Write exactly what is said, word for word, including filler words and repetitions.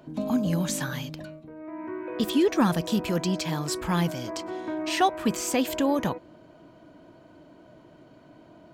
on your side. If you'd rather keep your details private, shop with SafeDoor dot com.